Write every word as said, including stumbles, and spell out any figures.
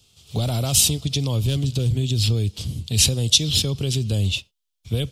Guarará, cinco de novembro de dois mil e dezoito. Excelentíssimo senhor presidente, venho